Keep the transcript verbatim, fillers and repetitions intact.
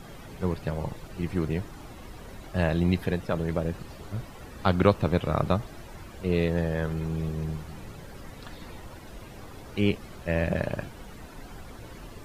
Noi portiamo i rifiuti. Eh, l'indifferenziato mi pare a Grotta Ferrata. E... e eh,